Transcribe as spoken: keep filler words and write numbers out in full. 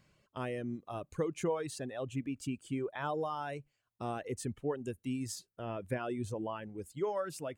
I am uh, pro-choice and L G B T Q ally. Uh, it's important that these uh, values align with yours. Like